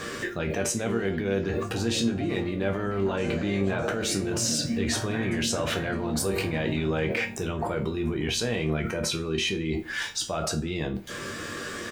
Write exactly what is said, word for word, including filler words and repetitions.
Like, that's never a good position to be in. You never like being that person that's explaining yourself and everyone's looking at you like they don't quite believe what you're saying. Like, that's a really shitty spot to be in.